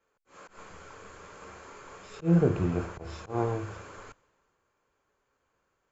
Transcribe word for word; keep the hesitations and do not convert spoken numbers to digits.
сергиев посад